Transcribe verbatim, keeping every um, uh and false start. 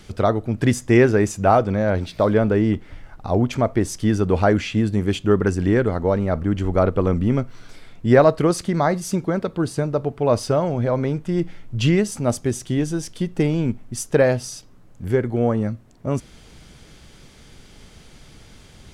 Eu trago com tristeza esse dado, né? A gente está olhando aí a última pesquisa do raio-x do investidor brasileiro, agora em abril, divulgada pela Ambima, e ela trouxe que mais de cinquenta por cento da população realmente diz nas pesquisas que tem estresse, vergonha, ansiedade.